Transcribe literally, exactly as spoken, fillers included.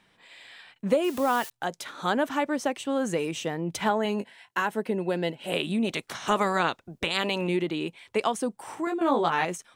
They brought a ton of hypersexualization, telling African women, hey, you need to cover up, banning nudity. They also criminalized